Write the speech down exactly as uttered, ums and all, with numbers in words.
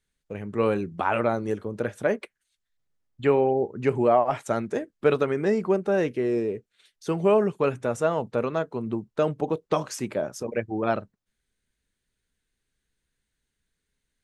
por ejemplo, el Valorant y el Counter-Strike, yo, yo jugaba bastante, pero también me di cuenta de que son juegos los cuales te hacen adoptar una conducta un poco tóxica sobre jugar.